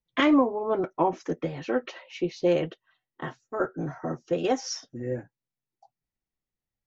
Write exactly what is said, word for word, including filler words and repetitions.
"I'm a woman of the desert," she said, averting her face. Yeah.